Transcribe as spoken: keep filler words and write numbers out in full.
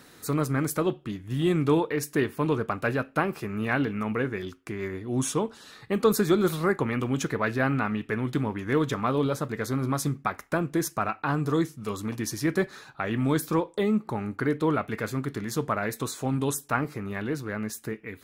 Personas me han estado pidiendo este fondo de pantalla tan genial, el nombre del que uso. Entonces yo les recomiendo mucho que vayan a mi penúltimo video llamado Las aplicaciones más impactantes para Android dos mil diecisiete. Ahí muestro en concreto la aplicación que utilizo para estos fondos tan geniales. Vean este efecto.